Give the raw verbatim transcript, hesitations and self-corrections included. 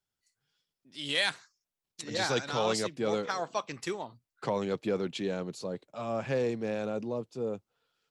Yeah. Yeah. Just like calling up the other power fucking to him. Calling up the other G M. It's like, uh, hey man, I'd love to